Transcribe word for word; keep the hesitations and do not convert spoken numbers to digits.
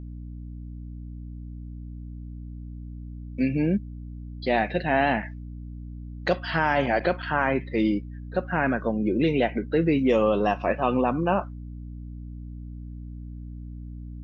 Ừ hứ. Chà, thích ha. Cấp hai hả? Cấp hai thì cấp hai mà còn giữ liên lạc được tới bây giờ là phải thân lắm đó.